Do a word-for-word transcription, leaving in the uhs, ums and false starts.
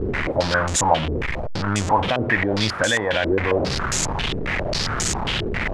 come insomma un importante violinista. Lei era credo